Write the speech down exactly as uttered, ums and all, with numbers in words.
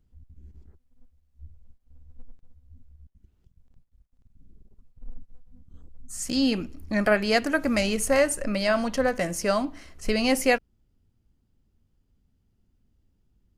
Sí, en realidad lo que me dices me llama mucho la atención. Si bien es cierto,